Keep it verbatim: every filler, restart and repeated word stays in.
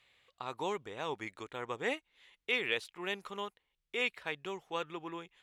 আগৰ বেয়া অভিজ্ঞতাৰ বাবে এই ৰেষ্টুৰেণ্টখনত এই খাদ্যৰ সোৱাদ ল'বলৈ